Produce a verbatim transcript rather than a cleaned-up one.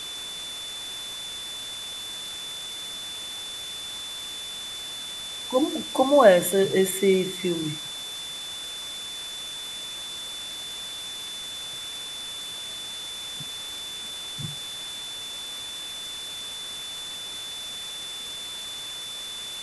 Como, como é essa, esse filme?